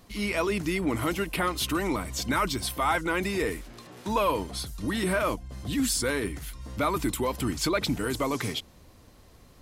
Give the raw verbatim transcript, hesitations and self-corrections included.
E L E D one hundred count string lights, now just five ninety-eight. Lowe's, we help, you save. Valid through twelve three. Selection varies by location.